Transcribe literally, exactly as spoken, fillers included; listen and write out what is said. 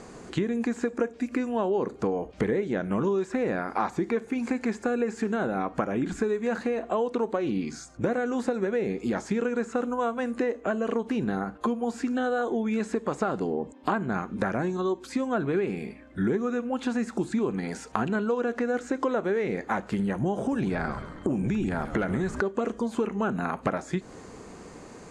Quieren que se practique un aborto, pero ella no lo desea, así que finge que está lesionada para irse de viaje a otro país, dar a luz al bebé y así regresar nuevamente a la rutina, como si nada hubiese pasado. Anna dará en adopción al bebé. Luego de muchas discusiones, Anna logra quedarse con la bebé, a quien llamó Julia. Un día planea escapar con su hermana para así